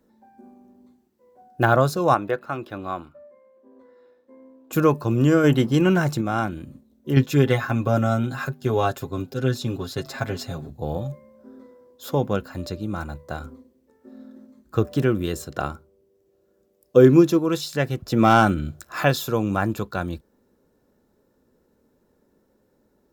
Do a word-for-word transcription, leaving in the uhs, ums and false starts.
나로서 완벽한 경험. 주로 금요일이기는 하지만 일주일에 한 번은 학교와 조금 떨어진 곳에 차를 세우고 수업을 간 적이 많았다. 걷기를 위해서다. 의무적으로 시작했지만 할수록 만족감이